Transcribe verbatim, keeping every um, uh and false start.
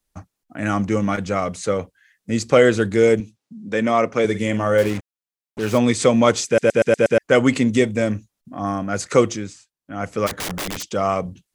and I'm doing my job. So these players are good. They know how to play the game already. There's only so much that that, that, that we can give them um, as coaches. And I feel like our biggest job